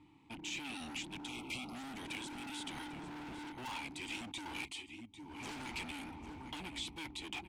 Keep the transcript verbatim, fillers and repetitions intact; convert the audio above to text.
A change the day Pete murdered his minister. Why did he do it? Did he do it? The reckoning. Unexpected.